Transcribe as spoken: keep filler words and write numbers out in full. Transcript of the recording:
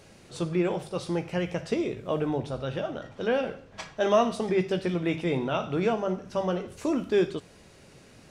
så blir det ofta som en karikatyr av det motsatta könet, eller hur? En man som byter till att bli kvinna, då gör man, tar man fullt ut och